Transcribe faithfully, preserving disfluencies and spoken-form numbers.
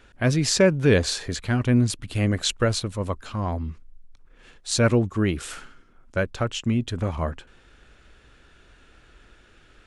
As he said this, his countenance became expressive of a calm, settled grief that touched me to the heart.